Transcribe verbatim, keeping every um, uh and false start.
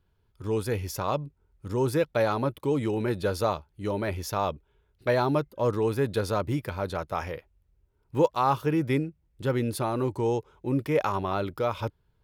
روزِ حساب، روزِ قیامت کو یومِ جزا، یومِ حساب، قیامت اور روزِ جزا بھی کہا جاتا ہے۔ وہ آخری دن جب انسانوں کو ان کے اعمال کا حق